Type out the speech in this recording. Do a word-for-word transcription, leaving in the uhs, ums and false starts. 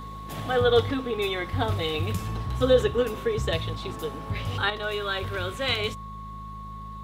My little Koopy knew you were coming. So there's a gluten-free section. She's gluten-free. I know you like rosé.